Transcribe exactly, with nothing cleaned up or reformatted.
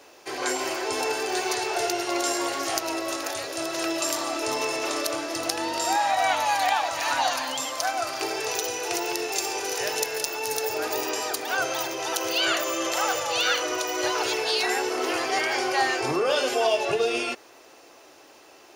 Run, please.